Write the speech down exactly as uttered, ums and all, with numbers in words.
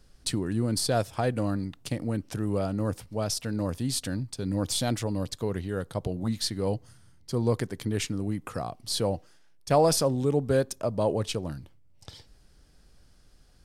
tour. You and Seth Heidorn went through uh, Northwestern, Northeastern to North Central North Dakota here a couple weeks ago to look at the condition of the wheat crop. So tell us a little bit about what you learned.